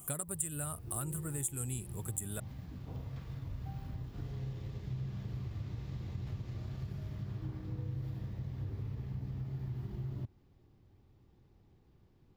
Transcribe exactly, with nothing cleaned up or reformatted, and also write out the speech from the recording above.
కడప జిల్లా ఆంధ్రప్రదేశ్లోని ఒక జిల్లా.